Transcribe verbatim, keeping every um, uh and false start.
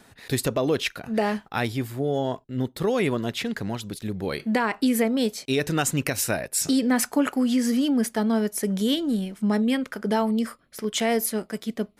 То есть оболочка. Да. А его нутро, его начинка может быть любой. Да, и заметь. И это нас не касается. И насколько уязвимы становятся гении в момент, когда у них случаются какие-то